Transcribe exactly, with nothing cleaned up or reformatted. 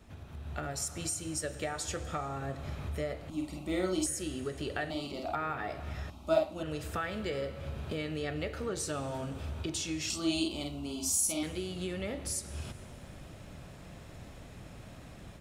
a species of gastropod that you can barely see with the unaided eye. But when we find it in the amnicola zone, it's usually in these sandy units